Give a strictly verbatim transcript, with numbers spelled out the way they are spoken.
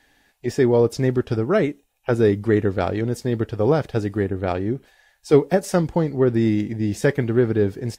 You say, well, its neighbor to the right has a greater value, and its neighbor to the left has a greater value. So at some point where the, the second derivative